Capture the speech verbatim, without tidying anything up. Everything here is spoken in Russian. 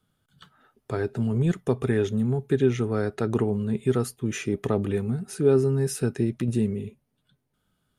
Поэтому мир по-прежнему переживает огромные и растущие проблемы, связанные с этой эпидемией.